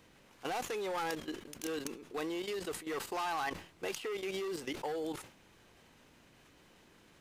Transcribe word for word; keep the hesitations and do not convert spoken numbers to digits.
Another thing you want to do is when you use the, your fly line, make sure you use the old